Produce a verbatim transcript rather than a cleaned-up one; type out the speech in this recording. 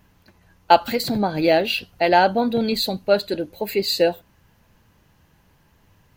Après son mariage, elle a abandonné son poste de professeur.